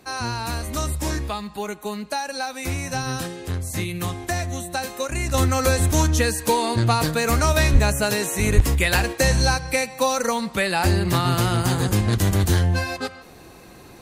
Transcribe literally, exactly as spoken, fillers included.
Nos culpan por contar la vida. Si no te gusta el corrido, no lo escuches, compa, pero no vengas a decir que el arte es la que corrompe el alma.